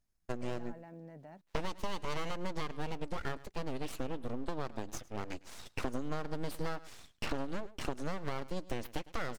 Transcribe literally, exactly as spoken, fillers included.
Yani, el alem ne der? Evet evet el alem ne der, böyle bir de artık yani öyle şöyle durumda var bence yani. Kadınlar da mesela çoğunun kadına verdiği destek de az